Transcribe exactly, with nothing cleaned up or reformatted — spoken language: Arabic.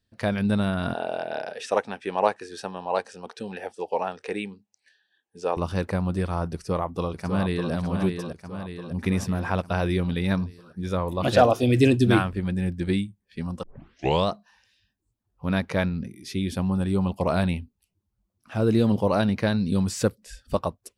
كان عندنا اشتركنا في مراكز يسمى مراكز المكتوم لحفظ القرآن الكريم، جزاه الله خير. كان مديرها الدكتور عبد الله الكمالي، الآن موجود، ممكن يسمع الحلقة هذه يوم من الأيام، جزاه الله خير. ما شاء الله في مدينة دبي. نعم في مدينة دبي في منطقة. هناك كان شيء يسمونه اليوم القرآني. هذا اليوم القرآني كان يوم السبت فقط،